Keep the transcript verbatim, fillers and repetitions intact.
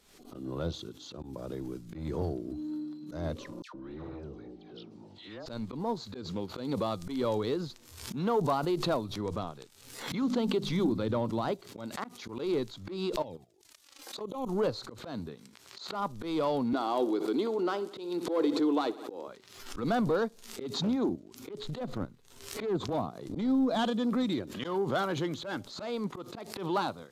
Unless it's somebody with B O. That's really dismal. Yes. And the most dismal thing about B O is, nobody tells you about it. You think it's you they don't like, when actually it's B O. So don't risk offending. Stop B O now with the new nineteen forty-two Lifebuoy. Remember, it's new. It's different. Here's why. New added ingredient. New vanishing scent. Same protective lather.